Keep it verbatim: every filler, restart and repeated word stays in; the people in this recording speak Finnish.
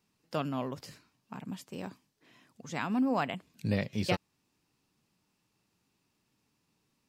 on ollut varmasti jo useamman vuoden. Ne isot. Ja